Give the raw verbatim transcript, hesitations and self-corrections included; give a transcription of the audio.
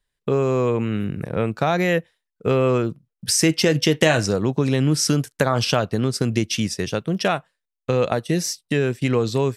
în care se cercetează, lucrurile nu sunt tranșate, nu sunt decise. Și atunci acești filozofi